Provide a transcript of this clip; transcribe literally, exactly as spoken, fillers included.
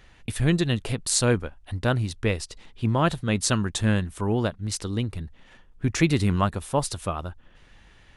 If Herndon had kept sober and done his best, he might have made some return for all that Mister Lincoln, who treated him like a foster father,